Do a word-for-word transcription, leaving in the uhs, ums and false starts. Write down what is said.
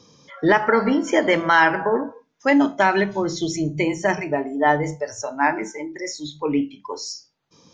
La provincia de Marlborough fue notable por sus intensas rivalidades personales entre sus políticos.